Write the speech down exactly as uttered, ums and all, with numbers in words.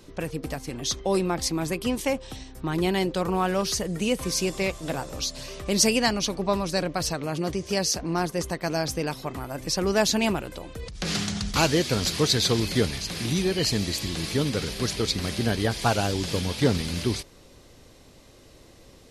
precipitaciones. Hoy máximas de quince, mañana en torno a los diecisiete grados. Enseguida nos ocupamos de repasar las noticias más destacadas de la jornada. Te saluda Sonia Maroto. A D Transcoses Soluciones, líderes en distribución de repuestos y maquinaria para automoción e industria.